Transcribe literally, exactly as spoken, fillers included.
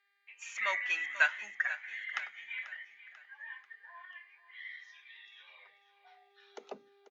Smoking the hookah.